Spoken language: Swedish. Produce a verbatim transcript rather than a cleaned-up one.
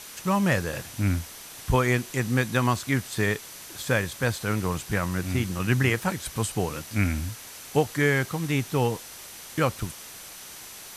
ska ha med där. Mm. På ett, ett, med, där man ska utse Sveriges bästa ungdomsprogram med mm. tiden. Och det blev faktiskt På spåret. Mm. Och eh, kom dit då. Jag tog